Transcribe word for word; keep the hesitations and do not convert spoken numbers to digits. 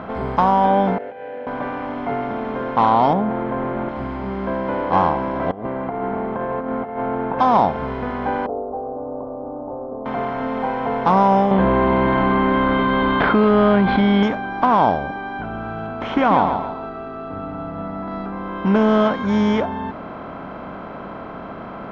嗷嗷嗷嗷嗷，特一嗷跳，呢一